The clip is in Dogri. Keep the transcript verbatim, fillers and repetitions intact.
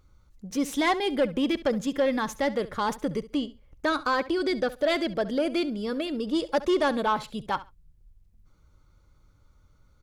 जिसलै में गड्डी दे पंजीकरण आस्तै दरखास्त दित्ती तां आरटीओ दे दफतरै दे बदले दे नियमें मिगी अति दा नराश कीता।